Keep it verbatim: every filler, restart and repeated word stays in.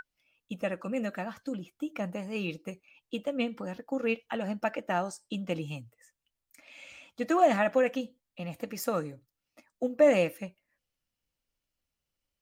Y te recomiendo que hagas tu listica antes de irte y también puedes recurrir a los empaquetados inteligentes. Yo te voy a dejar por aquí, en este episodio, un P D F